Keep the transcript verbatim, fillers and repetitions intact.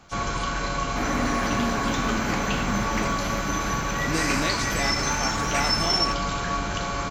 And then the next chapter talks about home.